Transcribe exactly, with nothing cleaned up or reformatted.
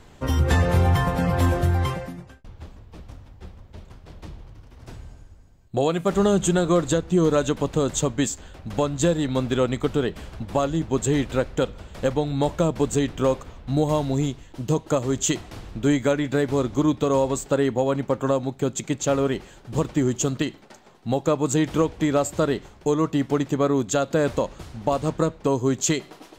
भवानीपाटण जूनागढ़ जातीय राजपथ छब्बीस बंजारी मंदिर निकटरे बाली बोझई ट्रैक्टर एवं मका बोझई ट्रक मुहांमुही धक्का होइछि। दुई गाड़ी ड्राइवर गुरुतर अवस्था भवानीपाटण मुख्य चिकित्सालय भर्ती होइछन्ति। मका बोझई ट्रकटी रास्तार ओलटी पड़िथिबारु यातायात बाधाप्राप्त होइछि।